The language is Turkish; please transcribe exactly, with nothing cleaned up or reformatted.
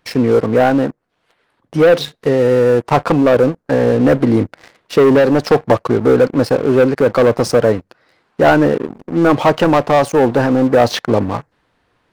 düşünüyorum. Yani diğer e, takımların e, ne bileyim şeylerine çok bakıyor. Böyle mesela özellikle Galatasaray'ın. Yani bilmem hakem hatası oldu, hemen bir açıklama.